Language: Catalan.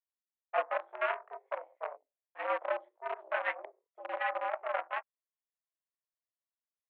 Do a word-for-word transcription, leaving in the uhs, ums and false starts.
El personal que cessa en el transcurs de l'any tindrà dret a la paga